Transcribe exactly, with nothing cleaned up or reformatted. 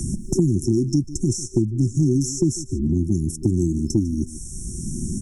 Jennifer detested the whole system of afternoon tea.